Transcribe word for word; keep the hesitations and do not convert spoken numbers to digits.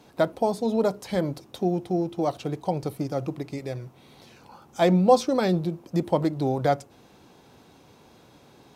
that persons would attempt to, to, to actually counterfeit or duplicate them. I must remind the public, though, that